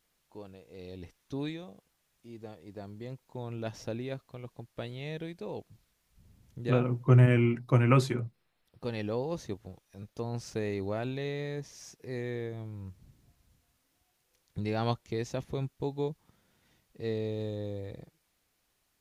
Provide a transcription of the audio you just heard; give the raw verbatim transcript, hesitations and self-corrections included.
con eh, el estudio y, ta- y también con las salidas con los compañeros y todo, ¿ya? Claro, con el, con el ocio. Con el ocio, po. Entonces igual es, em, digamos que esa fue un poco, eh,